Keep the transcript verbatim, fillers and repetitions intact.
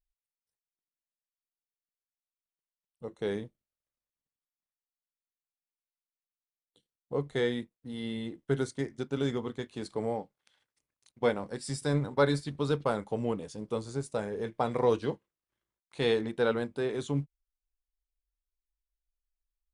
Ok, ok. Y, pero es que yo te lo digo porque aquí es como, bueno, existen varios tipos de pan comunes. Entonces está el pan rollo, que literalmente es un